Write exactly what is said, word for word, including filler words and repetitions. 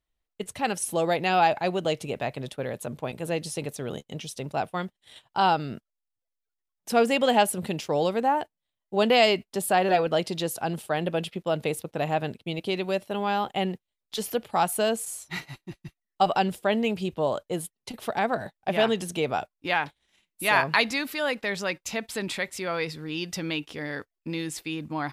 it's kind of slow right now. I, I would like to get back into Twitter at some point because I just think it's a really interesting platform. Um, so I was able to have some control over that. One day I decided I would like to just unfriend a bunch of people on Facebook that I haven't communicated with in a while. And just the process of unfriending people is took forever. I yeah. finally just gave up. Yeah. Yeah. So. I do feel like there's like tips and tricks you always read to make your news feed more